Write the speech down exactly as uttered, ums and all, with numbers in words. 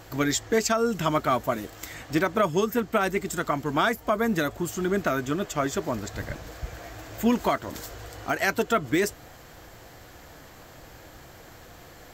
একেবারে স্পেশাল ধামাকা অফারে, যেটা আপনারা হোলসেল প্রাইসে কিছুটা কম্প্রোমাইজ পাবেন। যারা খুচরো নেবেন তাদের জন্য ছয়শো পঞ্চাশ টাকা, ফুল কটন। আর এতটা বেস্ট